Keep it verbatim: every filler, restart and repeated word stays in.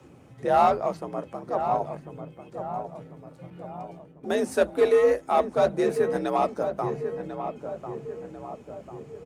त्याग और समर्पण का भाव, समर्पण का भाव, समर्पण का भाव। मैं इन सबके लिए आपका दिल से धन्यवाद करता हूँ, धन्यवाद करता हूँ, धन्यवाद करता हूँ।